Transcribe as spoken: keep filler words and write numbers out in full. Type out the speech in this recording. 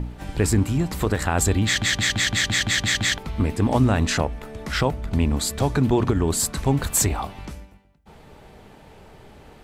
Präsentiert von der Käserist mit dem Onlineshop shop Bindestrich toggenburgerlust punkt c h.